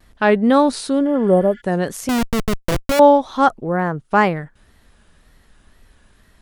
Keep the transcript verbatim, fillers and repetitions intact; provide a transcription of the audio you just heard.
I'd no sooner lit it than it seemed the whole hut were on fire.